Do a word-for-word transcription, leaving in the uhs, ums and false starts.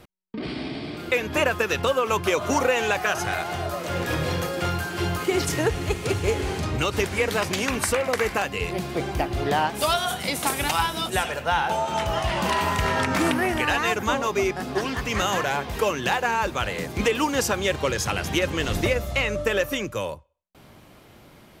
Entérate de todo lo que ocurre en la casa. No te pierdas ni un solo detalle. Espectacular. Todo está grabado. La verdad. Gran Hermano V I P, Última Hora, con Lara Álvarez. De lunes a miércoles a las diez menos diez en Telecinco.